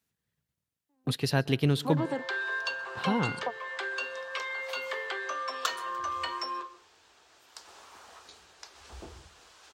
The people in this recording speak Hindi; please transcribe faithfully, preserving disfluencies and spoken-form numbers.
उसके साथ लेकिन उसको What was the हाँ।